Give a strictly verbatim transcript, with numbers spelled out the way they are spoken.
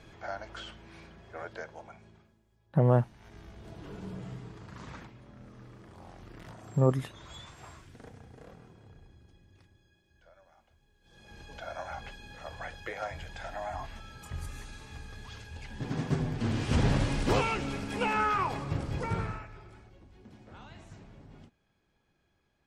Panics. You're a dead woman. تمام. نقول